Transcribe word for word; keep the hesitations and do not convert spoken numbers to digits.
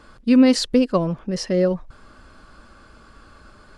You may speak on, Miss Hale.